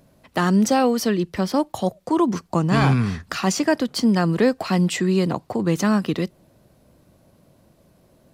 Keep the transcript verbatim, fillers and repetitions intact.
남자 옷을 입혀서 거꾸로 묶거나 음. 가시가 돋친 나무를 관 주위에 넣고 매장하기도 했다.